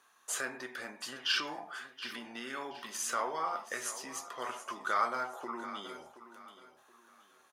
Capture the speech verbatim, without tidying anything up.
Sendependiĝo Gvineo-Bisaŭa estis portugala kolonio.